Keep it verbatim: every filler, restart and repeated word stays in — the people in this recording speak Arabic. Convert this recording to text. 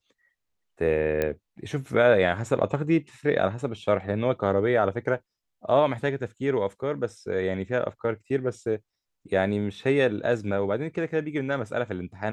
ت- شوف بقى يعني حسب، اعتقد دي بتفرق على حسب الشرح، لان هو الكهربية على فكرة اه محتاجة تفكير وافكار، بس يعني فيها افكار كتير، بس يعني مش هي الازمة. وبعدين كده كده بيجي منها مسألة في الامتحان